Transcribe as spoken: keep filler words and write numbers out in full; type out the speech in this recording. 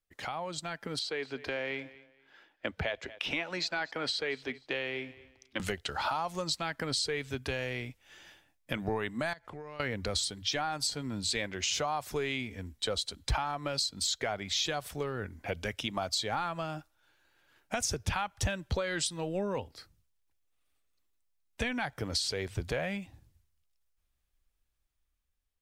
Kawa's not going to save the day, and Patrick Cantley's not going to save the day, and Victor Hovland's not going to save the day, and Rory McIlroy and Dustin Johnson and Xander Schauffele and Justin Thomas and Scotty Scheffler and Hideki Matsuyama. That's the top ten players in the world. They're not going to save the day.